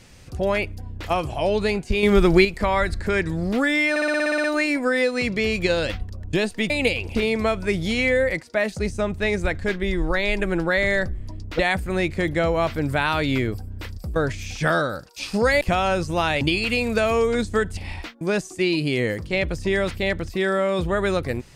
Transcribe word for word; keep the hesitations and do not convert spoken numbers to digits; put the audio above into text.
point of holding team of the week cards could really, really be good. Just beginning team of the year, especially some things that could be random and rare, definitely could go up in value for sure. Trade, because like needing those for, let's see here. Campus Heroes, Campus Heroes, where are we looking?